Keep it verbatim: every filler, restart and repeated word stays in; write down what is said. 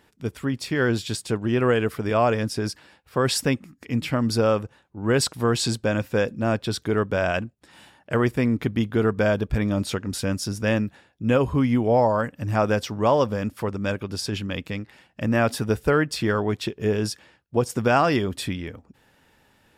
The three tiers, just to reiterate it for the audience, is first think in terms of risk versus benefit, not just good or bad. Everything could be good or bad depending on circumstances. Then know who you are and how that's relevant for the medical decision making. And now to the third tier, which is what's the value to you?